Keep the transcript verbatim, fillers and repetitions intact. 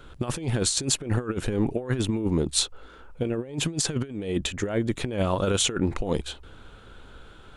Nothing has since been heard of him or his movements, and arrangements have been made to drag the canal at a certain point.